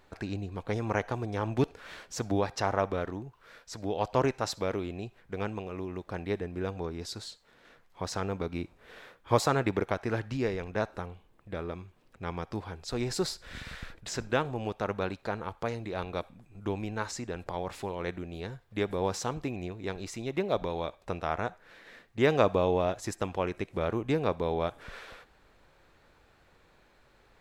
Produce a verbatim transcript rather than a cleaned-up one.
seperti ini. Makanya mereka menyambut sebuah cara baru, sebuah otoritas baru ini dengan mengelulukan dia dan bilang bahwa Yesus, Hosana bagi, Hosana diberkatilah dia yang datang dalam nama Tuhan. So Yesus sedang memutarbalikkan apa yang dianggap dominasi dan powerful oleh dunia. Dia bawa something new yang isinya dia nggak bawa tentara, dia nggak bawa sistem politik baru, dia nggak bawa